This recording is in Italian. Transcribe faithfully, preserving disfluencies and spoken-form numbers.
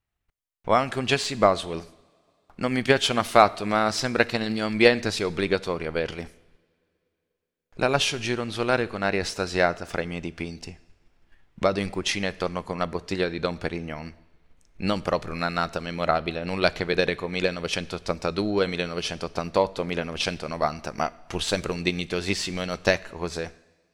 Ho anche un Jesse Baswell. Non mi piacciono affatto, ma sembra che nel mio ambiente sia obbligatorio averli. La lascio gironzolare con aria estasiata fra i miei dipinti. Vado in cucina e torno con una bottiglia di Dom Pérignon. Non proprio un'annata memorabile, nulla a che vedere con millenovecentottantadue, millenovecentottantotto, millenovecentonovanta, ma pur sempre un dignitosissimo Enoteck José.